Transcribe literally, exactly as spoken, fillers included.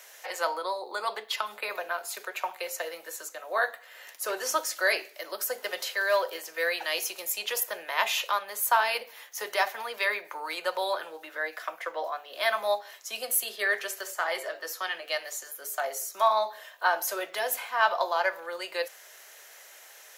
Is a little little bit chunkier, but not super chunky, so I think this is going to work. So this looks great. It looks like the material is very nice. You can see just the mesh on this side, so definitely very breathable and will be very comfortable on the animal. So you can see here just the size of this one, and again, this is the size small. Um, so it does have a lot of really good